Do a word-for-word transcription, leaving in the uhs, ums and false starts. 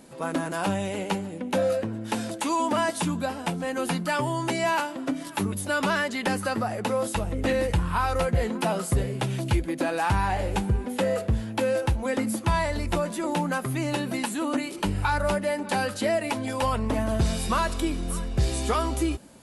Banana, too much sugar, menos itaumia. Fruits na maji, that's the vibe, bro. Swine, eh. Harrow dental say, keep it alive. Eh. Eh. Well, it's smiley, koju na feel vizuri. Harrow dental cheering you on ya. Smart kids, strong teeth.